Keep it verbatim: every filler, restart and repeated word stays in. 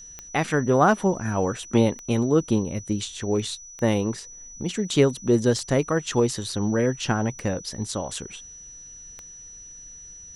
After a delightful hour spent in looking at these choice things, Mister Childs bids us take our choice of some rare china cups and saucers.